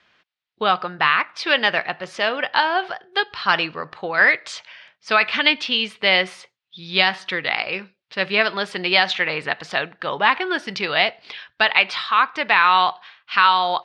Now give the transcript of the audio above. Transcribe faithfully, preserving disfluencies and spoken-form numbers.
Welcome back to another episode of the Potty Report. So I kind of teased this yesterday. So if you haven't listened to yesterday's episode, go back and listen to it. But I talked about how